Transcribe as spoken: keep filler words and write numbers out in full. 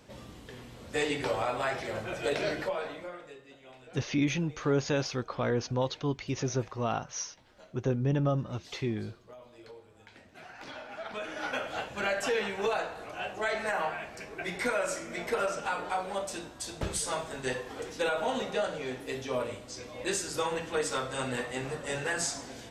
There you go, I like it. The fusion process requires multiple pieces of glass, with a minimum of two. But, but I tell you what, right now, because because I, I want to, to do something that, that I've only done here at Jardine's. This is the only place I've done that, and, and that's